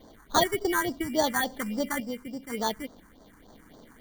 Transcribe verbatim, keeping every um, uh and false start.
highway किनारे सीधे आवाज कब्जे पर जेसीबी चलवाते